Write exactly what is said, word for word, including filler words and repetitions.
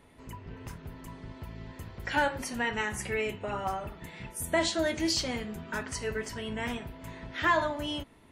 Come to my masquerade ball, special edition, October twenty-ninth, Halloween.